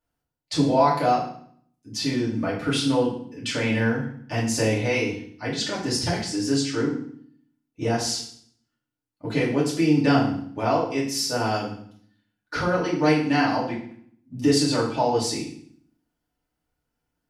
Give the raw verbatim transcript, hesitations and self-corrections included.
to walk up to my personal trainer and say, "Hey, I just got this text. Is this true?" "Yes." "Okay, what's being done?" "Well, it's um, currently right now, be- this is our policy."